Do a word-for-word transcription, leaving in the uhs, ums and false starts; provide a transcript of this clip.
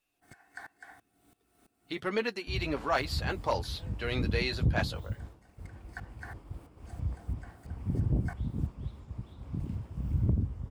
He permitted the eating of rice and pulse during the days of Passover.